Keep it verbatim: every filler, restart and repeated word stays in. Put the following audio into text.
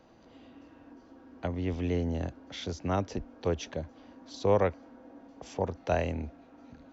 объявление шестнадцать точка сорок фортнайт